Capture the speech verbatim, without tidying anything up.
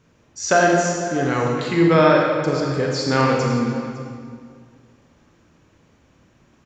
since, you know, Cuba doesn't get snow, it's a